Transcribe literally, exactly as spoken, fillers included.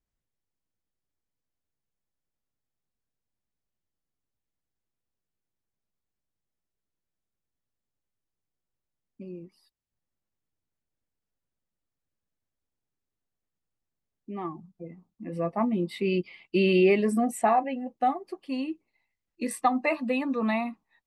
Isso. Não, é, exatamente. E, e eles não sabem o tanto que estão perdendo, né?